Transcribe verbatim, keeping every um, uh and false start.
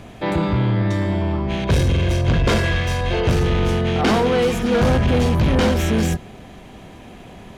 Always looking through some